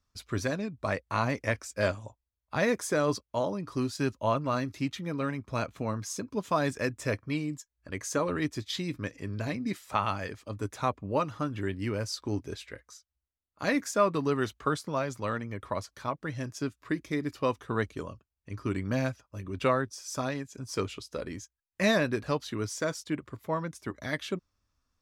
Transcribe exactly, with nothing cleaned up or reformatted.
is presented by I X L. I X L's all-inclusive online teaching and learning platform simplifies EdTech needs and accelerates achievement in ninety-five of the top one hundred U S school districts. I X L delivers personalized learning across a comprehensive pre-K to twelve curriculum, including math, language arts, science, and social studies, and it helps you assess student performance through actionable